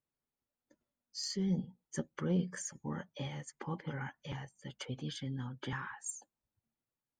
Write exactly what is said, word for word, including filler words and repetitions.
Soon the breaks were as popular as the traditional jazz.